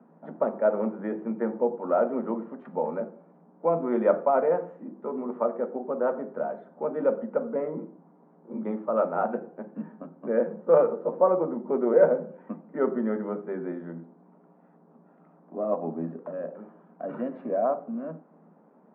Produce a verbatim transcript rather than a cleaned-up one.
de pancada, vamos dizer assim, no termo popular, de um jogo de futebol, né? Quando ele aparece, todo mundo fala que é culpa da arbitragem. Quando ele apita bem, ninguém fala nada. Né? Só, só fala quando, quando erra. Que é a opinião de vocês aí, Júlio? Uau, Rubens, é, a gente acha, né?